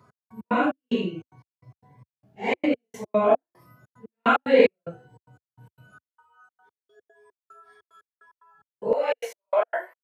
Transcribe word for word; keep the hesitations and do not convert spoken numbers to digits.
monkey. N is for navigator. O is for